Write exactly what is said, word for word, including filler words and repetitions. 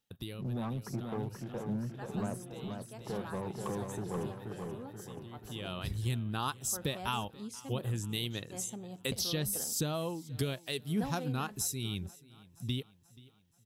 At the opening P O, and he cannot spit out what his name is. It's just so good. If you have not seen the